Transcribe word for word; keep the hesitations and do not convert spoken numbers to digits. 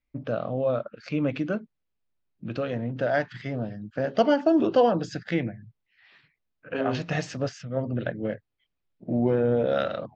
انت هو خيمه كده، بتوع يعني انت قاعد في خيمه يعني، ف- طبعا فندق طبعا بس في خيمه يعني، عشان مم. تحس بس برضه بالاجواء. و...